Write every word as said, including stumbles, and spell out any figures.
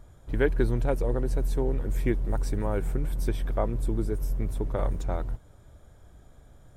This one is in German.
Die Weltgesundheitsorganisation empfiehlt maximal fünfzig Gramm zugesetzten Zucker am Tag.